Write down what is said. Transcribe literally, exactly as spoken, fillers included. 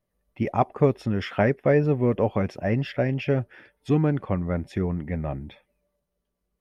Die abkürzende Schreibweise wird auch als Einsteinsche Summenkonvention genannt.